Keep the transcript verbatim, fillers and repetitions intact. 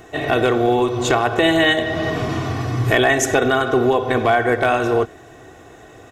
अगर वो चाहते हैं अलायंस करना तो वो अपने बायोडाटाज और